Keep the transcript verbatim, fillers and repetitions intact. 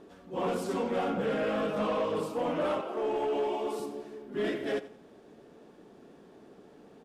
Was junger Mehrtaus von der Brust,